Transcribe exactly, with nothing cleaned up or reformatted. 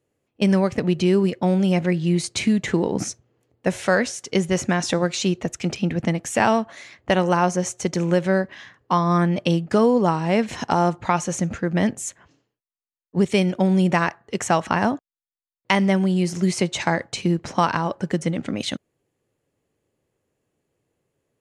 In the work that we do, we only ever use two tools. The first is this master worksheet that's contained within Excel that allows us to deliver on a go live of process improvements within only that Excel file. And then we use Lucidchart to plot out the goods and information.